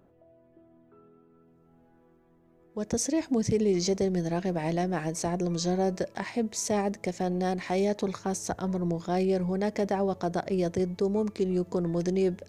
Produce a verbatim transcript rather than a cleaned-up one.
وتصريح مثير للجدل من راغب علامة عن سعد المجرد: أحب سعد كفنان، حياته الخاصة أمر مغاير، هناك دعوى قضائية ضده، ممكن يكون مذنب